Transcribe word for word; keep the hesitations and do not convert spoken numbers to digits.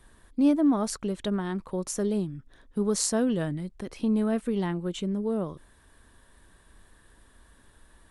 Near the mosque lived a man called Salim, who was so learned that he knew every language in the world.